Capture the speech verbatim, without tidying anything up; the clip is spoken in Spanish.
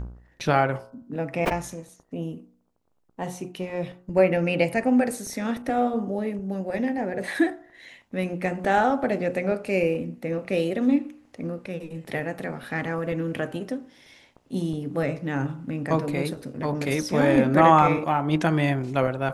Claro. lo que haces. Sí. Así que, bueno, mira, esta conversación ha estado muy, muy buena, la verdad. Me ha encantado, pero yo tengo que, tengo que irme, tengo que entrar a trabajar ahora en un ratito. Y pues nada, me encantó Ok, mucho tu- la ok, conversación y pues espero no, que... a, a mí también, la verdad.